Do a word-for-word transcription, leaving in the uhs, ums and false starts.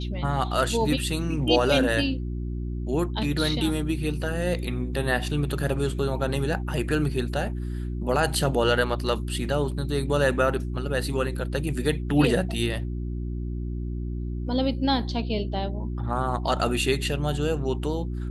में। हाँ, वो अर्शदीप भी सिंह टी बॉलर है। ट्वेंटी। वो टी ट्वेंटी अच्छा। में भी खेलता है, इंटरनेशनल में तो खैर अभी उसको मौका नहीं मिला, आईपीएल में खेलता है। बड़ा अच्छा बॉलर है, मतलब सीधा उसने तो एक बॉल एक बार मतलब ऐसी बॉलिंग करता है कि विकेट टूट खेलता जाती है। मतलब इतना अच्छा खेलता है वो। हाँ, और अभिषेक शर्मा जो है वो तो